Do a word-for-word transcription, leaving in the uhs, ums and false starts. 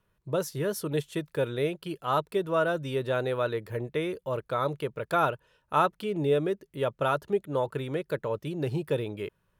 बस यह सुनिश्चित कर लें कि आपके द्वारा दिए जाने वाले घंटे और काम के प्रकार आपकी नियमित या प्राथमिक नौकरी में कटौती नहीं करेंगे.